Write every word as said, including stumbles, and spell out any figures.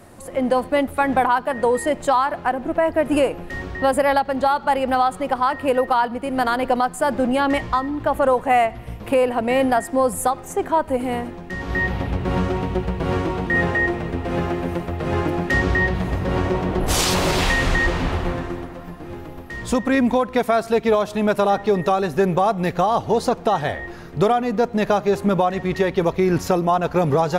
Endowment fund बढ़ाकर दो से चार अरब रुपए कर दिए। वज़ीर आला पंजाब मरियम नवाज ने कहा, खेलों का आलमी दिन मनाने का मकसद दुनिया में अमन का फरोग है। खेल हमें नज़्म व ज़ब्त सिखाते हैं। सुप्रीम कोर्ट के फैसले की रोशनी में तलाक के उनतालीस दिन बाद निकाह हो सकता है। दौरान इद्दत निकाह केस में बानी पीटीआई के वकील सलमान अकरम राजा